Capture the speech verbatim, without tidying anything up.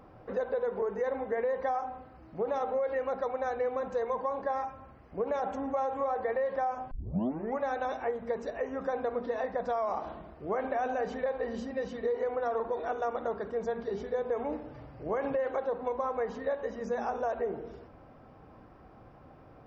jaddada godiyarmu gare ka, muna gode maka, muna neman taimakonka, muna tuba zuwa gare ka. Muna nan aikace ayyukan da muke aikatawa wanda Allah shiryar da shi shine shirye, muna roƙon Allah madaukakin sarki ya shiryar da mu, wanda ya bata kuma ba mai shiryar da shi sai Allah din.